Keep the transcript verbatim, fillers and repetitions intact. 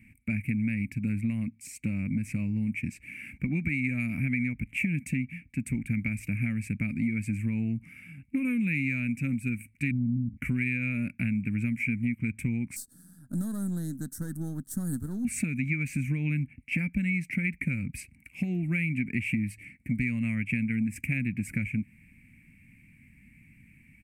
back in May to those Lance uh, missile launches. But we'll be uh, having the opportunity to talk to Ambassador Harris about the U S's role, not only uh, in terms of dealing with Korea and the resumption of nuclear talks, and not only the trade war with China, but also the U S's role in Japanese trade curbs. Whole range of issues can be on our agenda in this candid discussion.